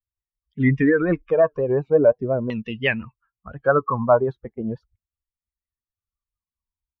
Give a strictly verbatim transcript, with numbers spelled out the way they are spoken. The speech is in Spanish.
El interior del cráter es relativamente llano, marcado con varios pequeños